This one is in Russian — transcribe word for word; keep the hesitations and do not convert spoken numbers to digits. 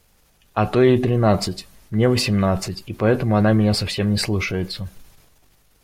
А то ей тринадцать, мне восемнадцать, и поэтому она меня совсем не слушается.